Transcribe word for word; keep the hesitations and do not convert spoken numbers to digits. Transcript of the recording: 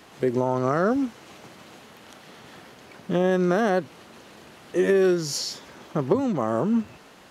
Big long arm. And that is a boom arm